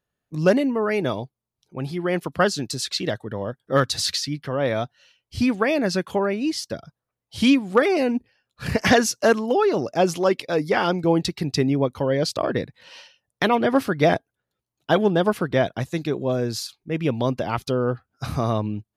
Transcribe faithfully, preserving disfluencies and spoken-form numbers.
Lenin Moreno, when he ran for president to succeed Ecuador, or to succeed Correa, he ran as a Correísta. He ran as a loyal, as like, a, yeah, I'm going to continue what Correa started. And I'll never forget. I will never forget. I think it was maybe a month after um,